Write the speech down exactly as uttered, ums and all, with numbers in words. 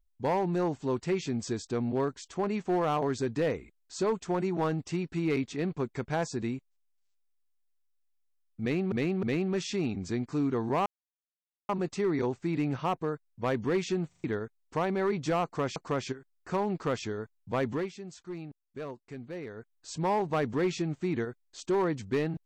Ball mill flotation system works twenty-four hours a day, so twenty-one T P H input capacity. Main, main, main machines include a raw material feeding hopper, vibration feeder, primary jaw crusher, crusher, cone crusher, vibration screen, belt conveyor, small vibration feeder, storage bin,